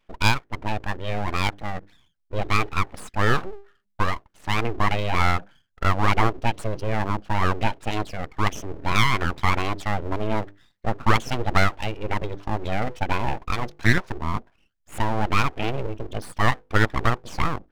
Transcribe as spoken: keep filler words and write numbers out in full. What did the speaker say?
at the pay-per-view and after the event at the Storm. But for anybody uh, uh, who I don't get to do, hopefully I'll get to answer your questions there, and I'll try to answer as many of your questions about A E W Full Gear today as possible. So with that, maybe we can just start talking about the show.